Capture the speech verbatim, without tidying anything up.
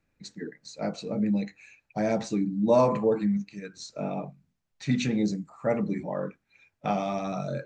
experience. Absolutely. I mean, like, I absolutely loved working with kids. Um, teaching is incredibly hard. Uh,